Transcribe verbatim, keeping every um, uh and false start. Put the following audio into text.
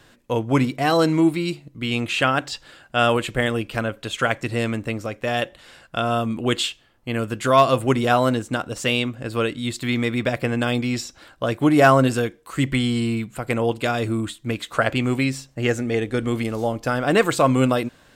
a Woody Allen movie being shot, uh, which apparently kind of distracted him and things like that, um, which... You know, the draw of Woody Allen is not the same as what it used to be maybe back in the nineties. Like, Woody Allen is a creepy fucking old guy who makes crappy movies. He hasn't made a good movie in a long time. I never saw Moonlight.